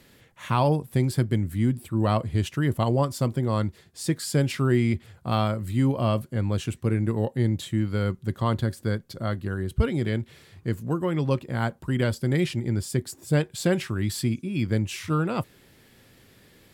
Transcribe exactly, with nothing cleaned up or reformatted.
how things have been viewed throughout history. If I want something on sixth century uh, view of, and let's just put it into, into the, the context that uh, Gary is putting it in, if we're going to look at predestination in the sixth century C E, then sure enough,